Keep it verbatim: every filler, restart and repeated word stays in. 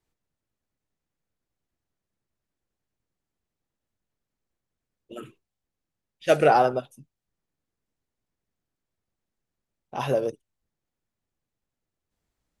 شبرق على مكتب. احلى بيت.